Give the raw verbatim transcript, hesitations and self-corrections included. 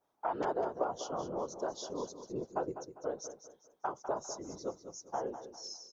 Another version was that she was clinically depressed after a series of miscarriages.